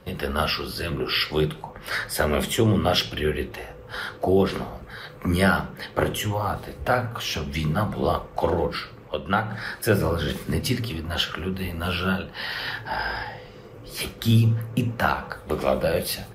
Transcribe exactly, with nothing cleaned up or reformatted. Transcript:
нашу землю швидко. Саме в цьому наш пріоритет. Кожного дня працювати так, щоб війна була коротша. Однак це залежить не тільки від наших людей, на жаль, які і так викладаються